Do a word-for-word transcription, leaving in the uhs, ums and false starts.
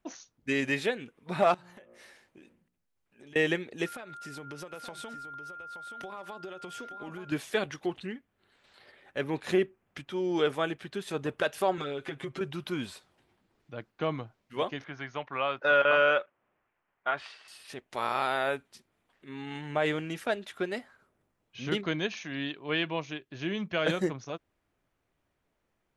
Des, des jeunes? Bah, les, les, les femmes qui ont besoin d'attention, pour avoir de l'attention, au lieu de faire du contenu, elles vont créer plutôt, elles vont aller plutôt sur des plateformes euh, quelque peu douteuses. D'accord, comme Tu vois? quelques exemples là. tu sais pas Euh, ah, je sais pas. tu- My OnlyFans, tu connais? Je Mime? connais, je suis. Oui, bon, j'ai j'ai eu une période comme ça.